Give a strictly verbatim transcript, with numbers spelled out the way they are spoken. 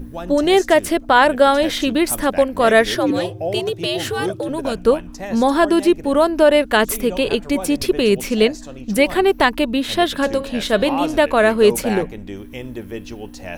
পুনের কাছে পারগাঁওয়ে শিবির স্থাপন করার সময় তিনি পেশওয়ার অনুগত মহাদজি পুরন্দরের কাছ থেকে একটি চিঠি পেয়েছিলেন, যেখানে তাঁকে বিশ্বাসঘাতক হিসাবে নিন্দা করা হয়েছিল।